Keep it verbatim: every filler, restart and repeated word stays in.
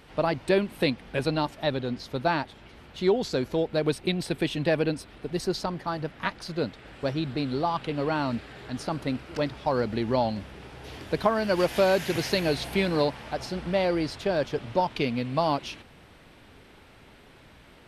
but I don't think there's enough evidence for that. She also thought there was insufficient evidence that this was some kind of accident where he'd been larking around and something went horribly wrong. The coroner referred to the singer's funeral at St Mary's Church at Bocking in March.